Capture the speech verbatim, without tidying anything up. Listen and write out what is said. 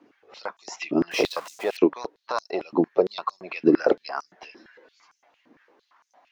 Fra questi vanno citati Pietro Cotta e la Compagnia Comica dell'Argante.